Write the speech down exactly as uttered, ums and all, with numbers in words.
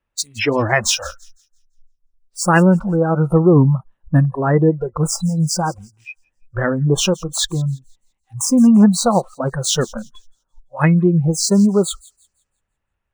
is your answer." Silently out of the room then glided the glistening savage, bearing the serpent skin, and seeming himself like a serpent, winding his sinuous